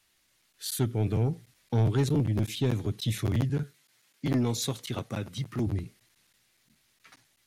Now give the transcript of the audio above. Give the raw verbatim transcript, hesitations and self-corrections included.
Cependant, en raison d'une fièvre typhoïde, il n'en sortira pas diplômé.